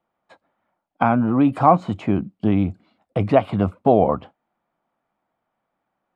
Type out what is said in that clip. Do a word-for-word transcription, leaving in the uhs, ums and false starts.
and reconstitute the executive board.